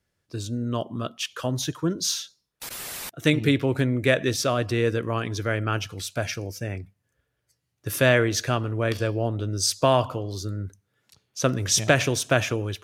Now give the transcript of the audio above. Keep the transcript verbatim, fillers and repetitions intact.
there's not much consequence. I think people can get this idea that writing is a very magical, special thing. The fairies come and wave their wand and there's sparkles and something special, yeah. special is